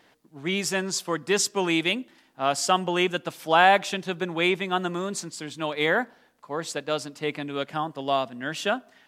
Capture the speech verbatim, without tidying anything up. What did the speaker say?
reasons for disbelieving. Uh, some believe that the flag shouldn't have been waving on the moon since there's no air. Of course, that doesn't take into account the law of inertia.